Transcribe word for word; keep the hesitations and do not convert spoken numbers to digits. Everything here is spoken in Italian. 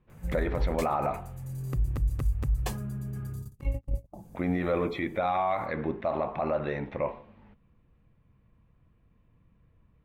Cioè io facevo l'ala, quindi velocità e buttare la palla dentro.